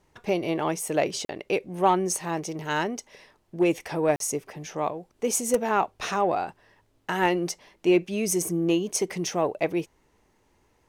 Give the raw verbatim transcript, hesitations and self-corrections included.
in isolation. It runs hand in hand with coercive control. This is about power, and the abusers need to control everything.